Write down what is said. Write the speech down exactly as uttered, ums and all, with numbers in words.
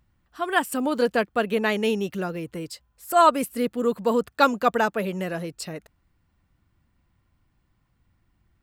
हमरा समुद्र तट पर गेनाइ नहि नीक लगैत अछि। सभ स्त्री पुरुष बहुत कम कपड़ा पहिरने रहैत छथि।